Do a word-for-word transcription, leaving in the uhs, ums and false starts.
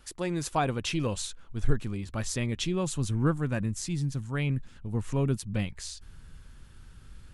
explained this fight of Achilos with Hercules by saying Achilos was a river that in seasons of rain overflowed its banks.